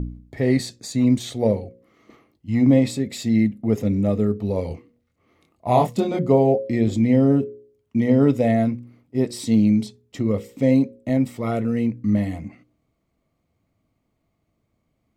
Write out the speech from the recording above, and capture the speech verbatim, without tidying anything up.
pace seems slow, you may succeed with another blow. Often the goal is nearer, nearer than it seems to a faint and flattering man.